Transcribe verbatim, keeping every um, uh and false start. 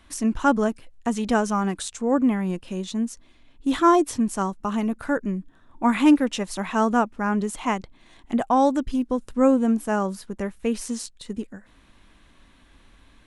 In public, as he does on extraordinary occasions, he hides himself behind a curtain, or handkerchiefs are held up round his head, and all the people throw themselves with their faces to the earth.